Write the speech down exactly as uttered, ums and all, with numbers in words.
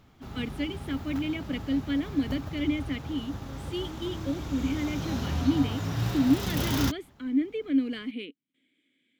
अडचणीत सापडलेल्या प्रकल्पाला मदत करण्यासाठी सीईओ पुढे आल्याच्या बातमीने तुम्ही माझा दिवस आनंदी बनवला आहे.